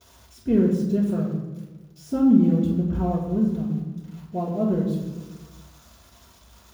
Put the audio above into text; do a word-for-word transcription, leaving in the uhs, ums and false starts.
Spirits differ. Some yield to the power of wisdom, while others